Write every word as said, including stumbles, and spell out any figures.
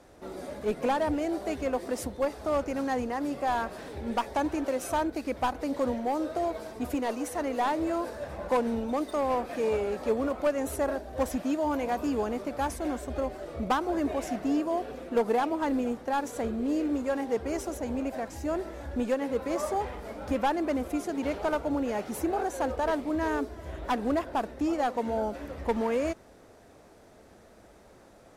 Eh, claramente que los presupuestos tienen una dinámica bastante interesante, que parten con un monto y finalizan el año con montos que, que uno pueden ser positivos o negativos. En este caso nosotros vamos en positivo, logramos administrar seis mil millones de pesos, seis mil y fracción millones de pesos que van en beneficio directo a la comunidad. Quisimos resaltar alguna, algunas partidas como, como es